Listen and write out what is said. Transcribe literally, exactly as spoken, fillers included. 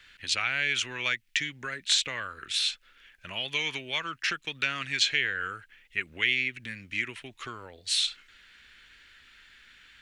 His eyes were like two bright stars, and although the water trickled down his hair, it waved in beautiful curls.